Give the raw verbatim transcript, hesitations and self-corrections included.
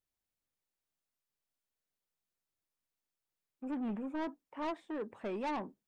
不是，你不是说他是培养